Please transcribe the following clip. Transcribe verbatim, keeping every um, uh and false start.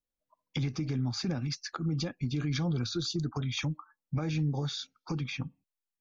Il est également scénariste, comédien et dirigeant de la société de production Weigenbross Productions.